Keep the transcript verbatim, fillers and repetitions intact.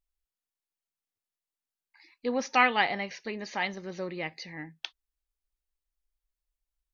It was Starlight, and I explained the signs of the zodiac to her.